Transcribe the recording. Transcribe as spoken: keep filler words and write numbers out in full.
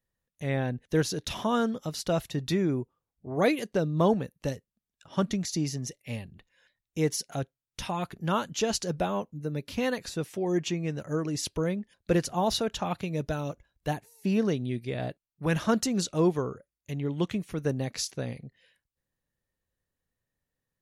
And there's a ton of stuff to do right at the moment that hunting seasons end. It's a talk not just about the mechanics of foraging in the early spring, but it's also talking about that feeling you get when hunting's over and you're looking for the next thing.